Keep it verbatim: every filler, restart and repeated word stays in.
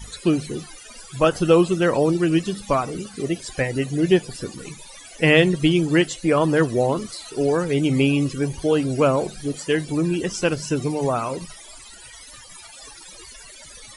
exclusive, but to those of their own religious body it expanded munificently. And being rich beyond their wants, or any means of employing wealth which their gloomy asceticism allowed,